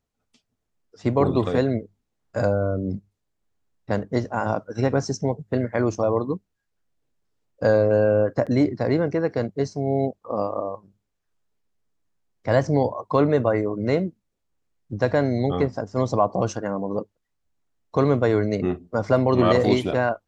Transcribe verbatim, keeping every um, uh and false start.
في قول برضو طيب. فيلم، آم، كان إيه آه، أفتكر بس اسمه، كان فيلم حلو شويه برضو. آه، تقلي- تقريبا كده كان اسمه آه، كان اسمه Call Me By Your Name. ده كان ممكن اه. في ألفين وسبعتاشر يعني على ما أتذكر. Call Me By Your Name، مم. من الافلام برضو ما اللي هي ايه اعرفوش لا. فيها.